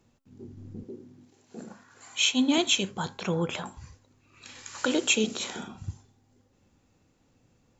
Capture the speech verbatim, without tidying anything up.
Щенячий патруль. Включить.